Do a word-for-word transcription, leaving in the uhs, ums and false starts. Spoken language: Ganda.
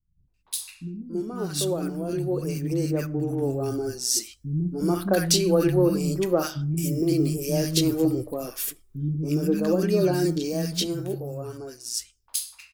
Mu maaso wano waliwo ebire ebya bbululu ow'amazzi. Mu makkati waliwo enjuba ennene eya kyenvu omukwafu. Emabega waliyo langi eya kyenvu ow'amazzi.